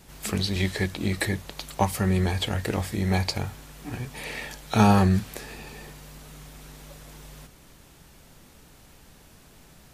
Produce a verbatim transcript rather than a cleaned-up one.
For instance, you could you could offer me metta, I could offer you metta, right? Um,